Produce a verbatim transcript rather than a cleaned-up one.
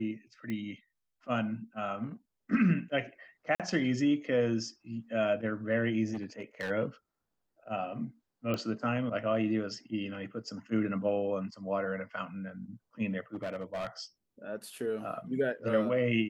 it's pretty fun. Um, like cats are easy because uh, they're very easy to take care of. Um, most of the time, like all you do is you know you put some food in a bowl and some water in a fountain and clean their poop out of a box. That's true. Um, you got they're uh, way